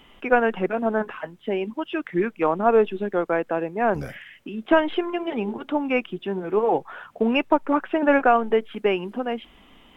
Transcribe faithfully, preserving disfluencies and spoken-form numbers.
기관을 대변하는 단체인 호주 교육연합의 조사 결과에 따르면 네. 이천십육 년 인구 통계 기준으로 공립학교 학생들 가운데 집에 인터넷이